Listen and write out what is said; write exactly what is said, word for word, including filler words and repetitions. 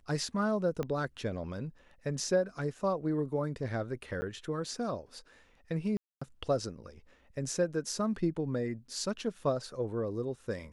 I smiled at the black gentleman and said I thought we were going to have the carriage to ourselves, and he laughed pleasantly and said that some people made such a fuss over a little thing